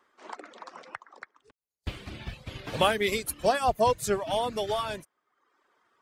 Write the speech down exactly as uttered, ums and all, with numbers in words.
The Miami Heat's playoff hopes are on the line.